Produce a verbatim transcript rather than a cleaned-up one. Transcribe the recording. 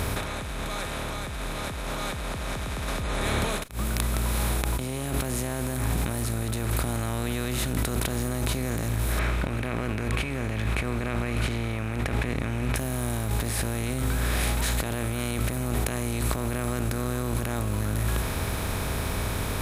E aí rapaziada, mais um vídeo pro canal. E hoje eu tô trazendo aqui, galera, o gravador aqui, galera, que eu gravei de muita, muita pessoa aí. Os caras vinham aí perguntar aí qual gravador eu gravo, galera.